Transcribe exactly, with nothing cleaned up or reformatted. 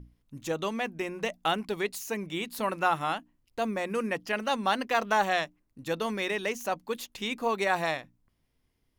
ਜਦੋਂ ਮੈਂ ਦਿਨ ਦੇ ਅੰਤ ਵਿੱਚ ਸੰਗੀਤ ਸੁਣਦਾ ਹਾਂ ਤਾਂ ਮੈਨੂੰ ਨੱਚਣ ਦਾ ਮਨ ਕਰਦਾ ਹੈ ਜਦੋਂ ਮੇਰੇ ਲਈ ਸਭ ਕੁੱਝ ਠੀਕ ਹੋ ਗਿਆ ਹੈ।